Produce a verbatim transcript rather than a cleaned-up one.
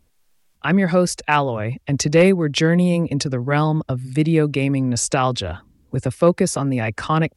I'm your host, Alloy, and today we're journeying into the realm of video gaming nostalgia with a focus on the iconic